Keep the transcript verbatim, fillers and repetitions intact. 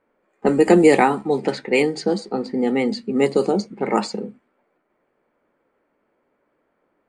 També canviarà moltes creences, ensenyaments i mètodes de Russell.